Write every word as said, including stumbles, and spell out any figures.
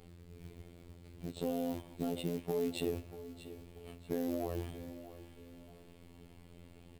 It's uh, nineteen forty-two. Fair warning.